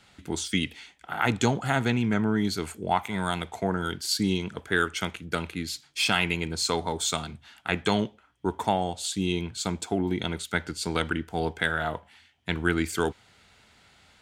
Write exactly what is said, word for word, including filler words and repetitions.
people's feet. I don't have any memories of walking around the corner and seeing a pair of Chunky Dunkies shining in the Soho sun. I don't recall seeing some totally unexpected celebrity pull a pair out and really throw